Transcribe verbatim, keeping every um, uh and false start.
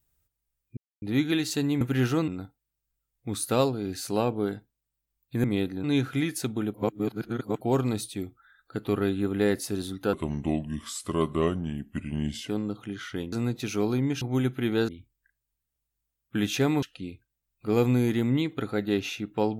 Двигались они напряженно, усталые и слабые, и медленно. Их лица были покорностью, которая является результатом долгих страданий и перенесенных лишений. На тяжелые мешки были привязаны. Плеча мушки, головные ремни, проходящие по лбу,